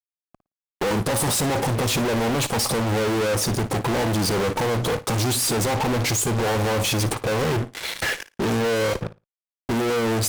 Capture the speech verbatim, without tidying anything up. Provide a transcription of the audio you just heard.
On n'est pas forcément compatiblement, mais je pense qu'on voyait à cette époque-là, on me disait, bah, quand t'as juste seize ans, comment tu fais pour avoir un physique pareil? Et, euh, et euh,